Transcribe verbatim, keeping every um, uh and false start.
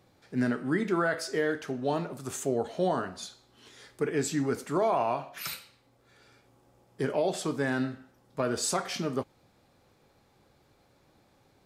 and then it redirects air to one of the four horns. But as you withdraw, it also then, by the suction of the